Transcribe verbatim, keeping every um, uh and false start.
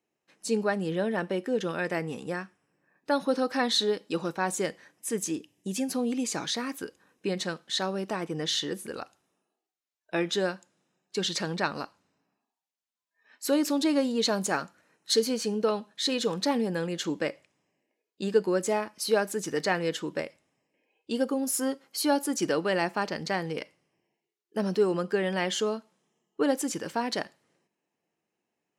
尽管你仍然被各种二代碾压，当回头看时，也会发现自己已经从一粒小沙子变成稍微大一点的石子了，而这就是成长了。所以从这个意义上讲，持续行动是一种战略能力储备。一个国家需要自己的战略储备，一个公司需要自己的未来发展战略。那么对我们个人来说，为了自己的发展，